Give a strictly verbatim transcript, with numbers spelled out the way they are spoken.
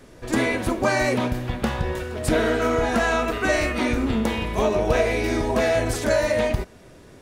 Dreams away, turn around and blame you for the way you went astray.